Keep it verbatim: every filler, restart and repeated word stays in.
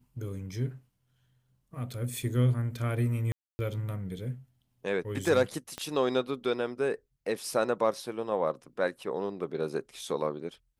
bir oyuncu. Ama tabii Figo hani tarihin en iyi oyuncularından biri. Evet. O Bir de yüzden Rakitic'in oynadığı dönemde efsane Barcelona vardı. Belki onun da biraz etkisi olabilir.